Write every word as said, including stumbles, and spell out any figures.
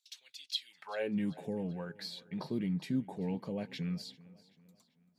twenty-two brand new choral works, including two choral collections.